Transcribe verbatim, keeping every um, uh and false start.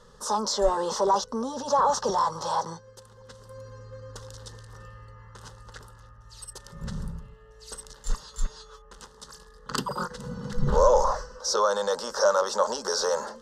Sanctuary vielleicht nie wieder aufgeladen werden. Wow, so einen Energiekern habe ich noch nie gesehen.